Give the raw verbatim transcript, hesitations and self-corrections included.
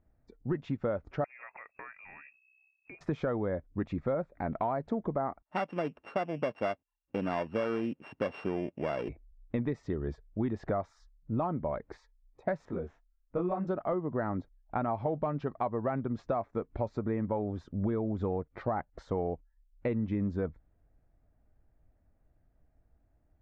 Richie Firth Travel. It's the show where Richie Firth and I talk about how to make travel better in our very special way. In this series, we discuss Lime bikes, Teslas, the London Overground, and a whole bunch of other random stuff that possibly involves wheels or tracks or engines of